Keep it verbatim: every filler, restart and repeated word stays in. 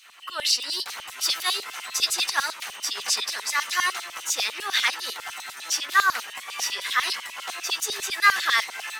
故事一：许飞去骑乘，去驰骋沙滩，潜入海底，去浪，去嗨，去尽情呐喊，